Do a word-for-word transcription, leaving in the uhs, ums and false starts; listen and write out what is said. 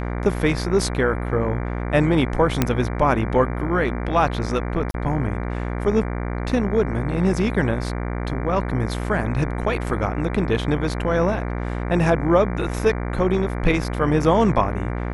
The face of the scarecrow and many portions of his body bore great blotches that put pomade, for the Tin Woodman, in his eagerness to welcome his friend, had quite forgotten the condition of his toilette, and had rubbed the thick coating of paste from his own body